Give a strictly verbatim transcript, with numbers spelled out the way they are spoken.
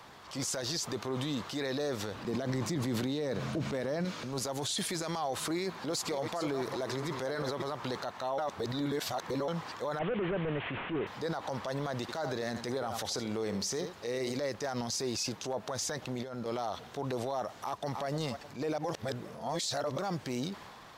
qu'il s'agisse des produits qui relèvent de l'agriculture vivrière ou pérenne, nous avons suffisamment à offrir. Lorsqu'on parle de l'agriculture pérenne, nous avons par exemple le cacao, le facélon. Et on avait déjà bénéficié d'un accompagnement du cadre intégré renforcé de l'O M C. Et il a été annoncé ici trois virgule cinq millions de dollars pour devoir accompagner les laboratoires en un grand pays.